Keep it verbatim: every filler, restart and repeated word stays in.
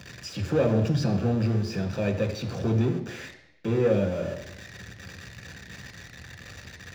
Ce qu'il faut avant tout, c'est un plan de jeu, c'est un travail tactique rodé. Et, euh,